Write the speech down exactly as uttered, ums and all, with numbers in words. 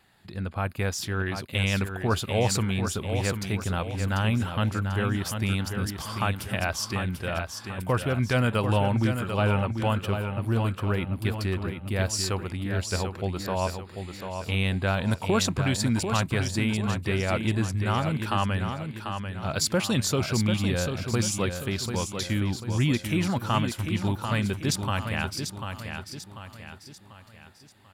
in the podcast series, the podcast and of course it also means that we have taken up nine hundred various themes in this podcast, and uh, of course we haven't done it alone. We've relied on a bunch of really great and gifted guests over the years to help pull this off, and uh, in the course of producing this podcast day in and day out, it is not uncommon, uh, especially in social media and places like Facebook, to read occasional comments from people who claim that this podcast